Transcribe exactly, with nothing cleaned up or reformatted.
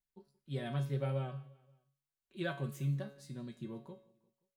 y además llevaba... iba con cinta, si no me equivoco.